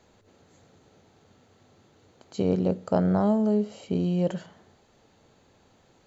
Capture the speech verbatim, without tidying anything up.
телеканал эфир